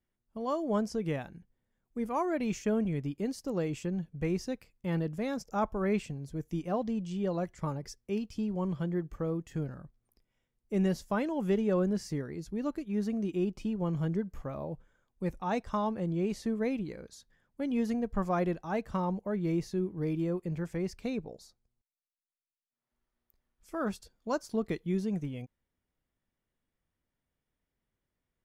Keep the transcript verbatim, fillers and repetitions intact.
Hello once again. We've already shown you the installation, basic, and advanced operations with the L D G Electronics A T one hundred Pro tuner. In this final video in the series, we look at using the A T one hundred Pro with I COM and Yaesu radios when using the provided I COM or Yaesu radio interface cables. First, let's look at using the